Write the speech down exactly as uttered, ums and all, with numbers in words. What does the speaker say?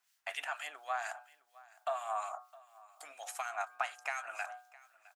ไอ้ที่ทำให้รู้ว่าเอ่อกลุ่มหมวกฟางอ่ะไปก้าวนึงแล้ว